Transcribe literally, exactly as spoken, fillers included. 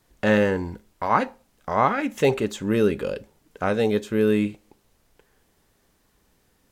And I I think it's really good. I think it's really